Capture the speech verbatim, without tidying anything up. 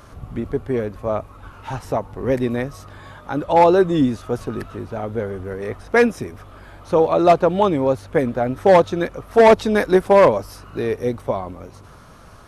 be prepared for HACCP readiness, and all of these facilities are very, very expensive. So a lot of money was spent, and fortunate, fortunately for us, the egg farmers,